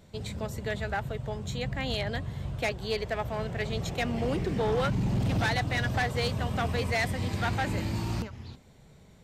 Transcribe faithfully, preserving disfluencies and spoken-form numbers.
A gente conseguiu agendar foi Pontinha Caiena, que a guia ele estava falando pra gente que é muito boa, que vale a pena fazer, então talvez essa a gente vá fazer.